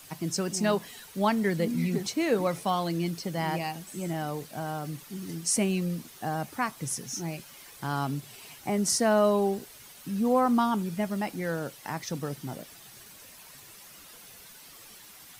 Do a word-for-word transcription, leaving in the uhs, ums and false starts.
And so it's yeah. no wonder that you too are falling into that, yes. you know, um, mm-hmm. same uh, practices. Right. Um, and so your mom, you've never met your actual birth mother.